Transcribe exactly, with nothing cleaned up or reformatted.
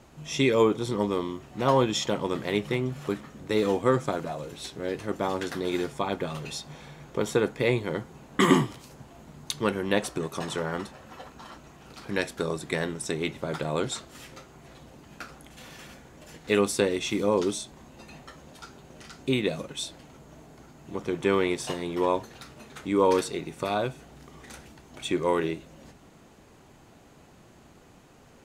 She owe, doesn't owe them, not only does she not owe them anything, but they owe her five dollars, right? Her balance is negative five dollars. But instead of paying her, when her next bill comes around, her next bill is again, let's say eighty-five dollars, it'll say she owes eighty dollars. What they're doing is saying, well, you owe us eighty-five dollars, but you've already